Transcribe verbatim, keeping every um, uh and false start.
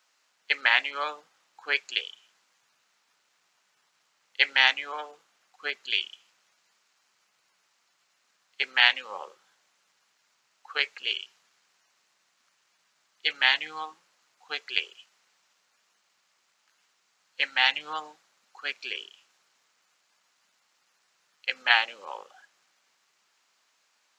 Emmanuel quickly. Emmanuel quickly. Emmanuel quickly. Emmanuel quickly. Emmanuel quickly. Emmanuel